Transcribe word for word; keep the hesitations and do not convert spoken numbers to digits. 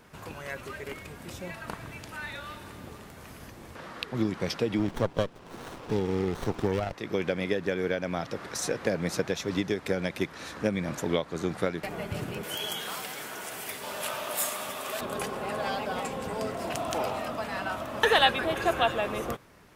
Komolyan gyökerekként is. Újpest egy új csapat, sok jó játékos, de még egyelőre nem álltak. Természetes, hogy idő kell nekik, de mi nem foglalkozunk velük. Közelebb itt egy csapat lennék.